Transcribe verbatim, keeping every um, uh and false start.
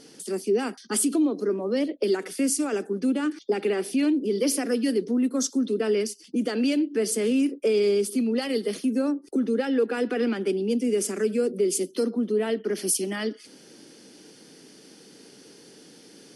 nuestra ciudad, así como promover el acceso a la cultura, la creación y el desarrollo de públicos culturales y también perseguir, eh, estimular el tejido cultural local para el mantenimiento y desarrollo del sector cultural profesional.